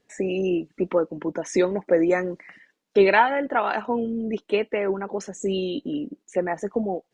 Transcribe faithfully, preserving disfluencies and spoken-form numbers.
sí, tipo de computación, nos pedían que grade el trabajo en un disquete, una cosa así, y se me hace como